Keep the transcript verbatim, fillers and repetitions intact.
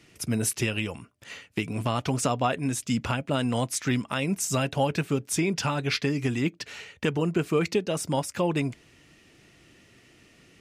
Ministerium. Wegen Wartungsarbeiten ist die Pipeline Nord Stream eins seit heute für zehn Tage stillgelegt. Der Bund befürchtet, dass Moskau den